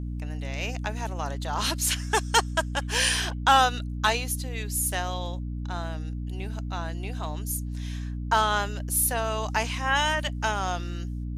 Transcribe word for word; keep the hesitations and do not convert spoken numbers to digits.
in the day, I've had a lot of jobs. um, I used to sell um, new uh, new homes. Um, so I had um,